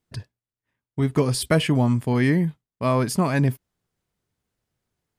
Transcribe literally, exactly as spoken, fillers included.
we've got a special one for you. Well, it's not anything